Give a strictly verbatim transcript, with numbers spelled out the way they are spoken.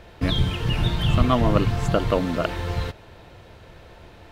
Sen har man väl ställt om där.